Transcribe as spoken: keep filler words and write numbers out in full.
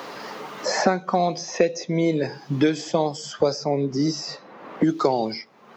cinquante-sept mille deux cent soixante-dix Uckange